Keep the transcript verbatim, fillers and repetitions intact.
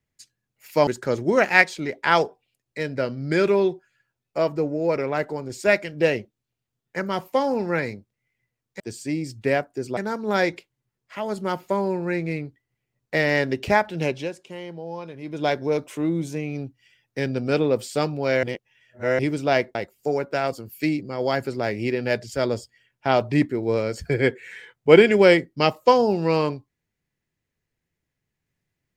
phone because we're actually out in the middle of the water, like on the second day, and my phone rang. The sea's depth is like, and I'm like, how is my phone ringing? And the captain had just came on, and he was like, we're cruising in the middle of somewhere. And he was like, like four thousand feet. My wife is like, he didn't have to tell us how deep it was. But anyway, my phone rung.